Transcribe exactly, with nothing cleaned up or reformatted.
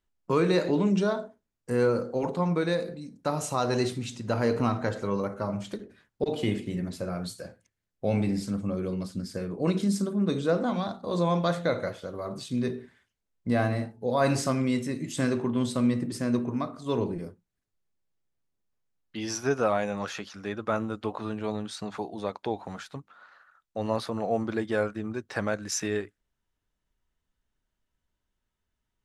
Öyle olunca e, ortam böyle bir daha sadeleşmişti. Daha yakın arkadaşlar olarak kalmıştık. O keyifliydi mesela bizde. on birinci sınıfın öyle olmasının sebebi. on ikinci sınıfım da güzeldi ama o zaman başka arkadaşlar vardı. Şimdi yani o aynı samimiyeti üç senede kurduğun samimiyeti bir senede kurmak zor oluyor. Bizde de aynen o şekildeydi. Ben de dokuzuncu onuncu sınıfı uzakta okumuştum. Ondan sonra on bire geldiğimde temel liseye